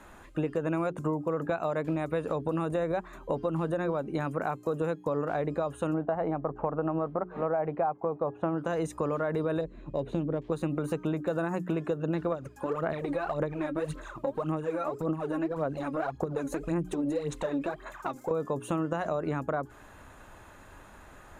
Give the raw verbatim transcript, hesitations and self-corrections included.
Click कर देने के बाद ट्रू कॉलर का और एक नया पेज ओपन हो जाएगा। ओपन हो जाने के बाद यहाँ पर आपको जो है कॉलर आईडी का ऑप्शन मिलता है। यहाँ पर फोर्थ नंबर पर कॉलर आईडी का आपको एक ऑप्शन मिलता है। इस कॉलर आईडी वाले ऑप्शन पर आपको सिंपल से क्लिक कर देना है। क्लिक कर देने के बाद कॉलर आईडी का और एक नया पेज ओपन हो जाएगा। ओपन हो जाने के बाद यहाँ पर आपको देख सकते हैं चूज ए स्टाइल का आपको एक ऑप्शन मिलता है और यहाँ पर आप